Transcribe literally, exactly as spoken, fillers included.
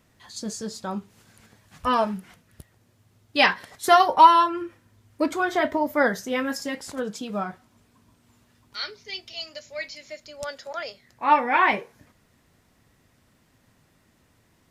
That's the system. Um, yeah. So, um, which one should I pull first? The M S six or the T-Bar? I'm thinking the forty-two fifty one twenty. All right.